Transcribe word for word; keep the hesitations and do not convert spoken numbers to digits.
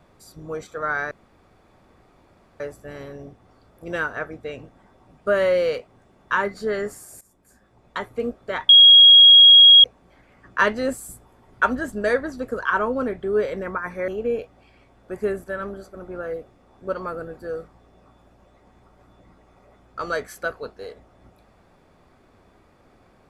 moisturized and, you know, everything. But I just, I think that I just, I'm just nervous because I don't want to do it and then my hair hate it, because then I'm just going to be like, what am I going to do? I'm like stuck with it.